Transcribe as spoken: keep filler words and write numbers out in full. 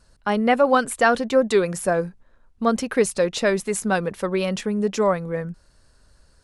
I never once doubted your doing so. Monte Cristo chose this moment for re-entering the drawing room.